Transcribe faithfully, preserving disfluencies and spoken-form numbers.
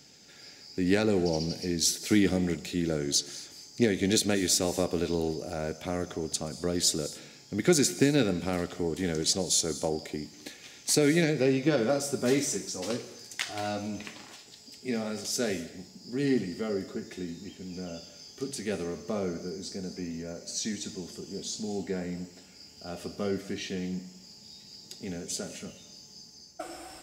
The yellow one is three hundred kilos. You know, you can just make yourself up a little uh, paracord type bracelet. And because it's thinner than paracord, you know, it's not so bulky. So, you know, there you go. That's the basics of it. Um, you know, as I say, really very quickly you can uh, put together a bow that is going to be uh, suitable for you know, small game, uh, for bow fishing, you know, et cetera.